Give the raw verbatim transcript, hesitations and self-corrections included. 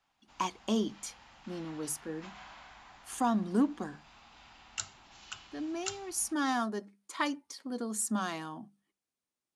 At eight, Lena whispered. From Looper. The mayor smiled a tight little smile.